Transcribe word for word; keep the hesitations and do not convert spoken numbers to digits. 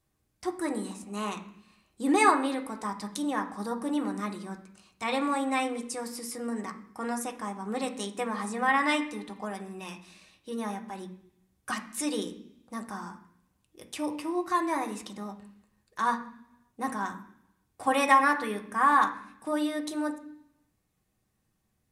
特にですね、夢を見ることは時には孤独にもなるよ。誰もいない道を進むんだ。この世界は群れていても始まらないっていうところにね、ユニはやっぱりがっつりなんか共感ではないですけど、あ、なんかこれだなというか、こういう気持